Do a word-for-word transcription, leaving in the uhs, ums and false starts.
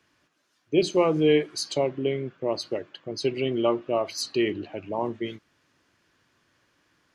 This was a startling prospect, considering Lovecraft's tale had long been